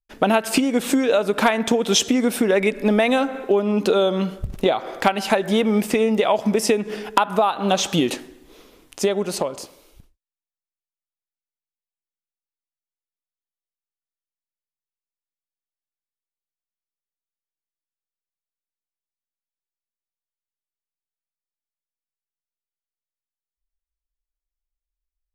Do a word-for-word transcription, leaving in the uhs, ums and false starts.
Man hat viel Gefühl, also kein totes Spielgefühl, da geht eine Menge und ähm, ja, kann ich halt jedem empfehlen, der auch ein bisschen abwartender spielt. Sehr gutes Holz.